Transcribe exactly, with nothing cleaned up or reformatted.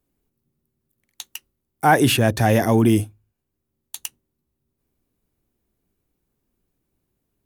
Aisha ta yi aure.